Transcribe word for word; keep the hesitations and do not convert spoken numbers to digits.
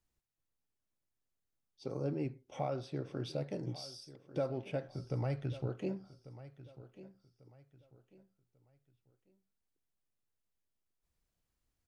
So let me pause here for a second and double check that the mic is working. The mic is working. The mic is working. The mic is working.